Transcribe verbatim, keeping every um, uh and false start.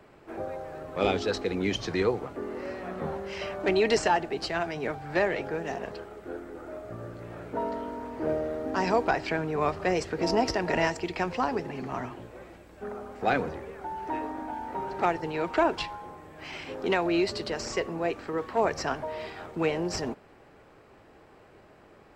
Well, I was just getting used to the old one. When you decide to be charming, you're very good at it. I hope I've thrown you off base, because next I'm going to ask you to come fly with me tomorrow. Fly with you? It's part of the new approach. You know, we used to just sit and wait for reports on winds and